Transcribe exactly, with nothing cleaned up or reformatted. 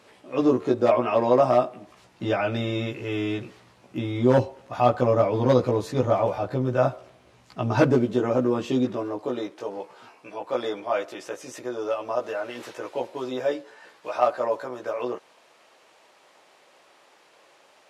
cudurka daacun caloolaha yani iyo waxaa kaloo raac cudurada kaloo sii raaca waxaa ka mid ah ama haddaba jiro hadda waan sheegi doonaa kolley to muxuu kolley muxuu ay tahay statistikadooda ama hadda yani inta telekoobkooda yahay waxaa kaloo ka mid ah cudur